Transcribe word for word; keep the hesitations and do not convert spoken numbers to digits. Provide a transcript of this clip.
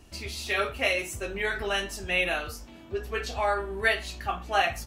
to showcase the Muir Glen tomatoes, with which are rich, complex,